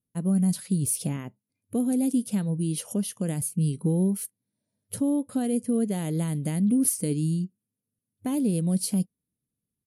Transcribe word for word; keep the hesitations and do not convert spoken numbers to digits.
زبانش خیس کرد. با حالتی کم و بیش خشک و رسمی گفت: تو کارتو در لندن دوست داری؟ بله، متشکرم.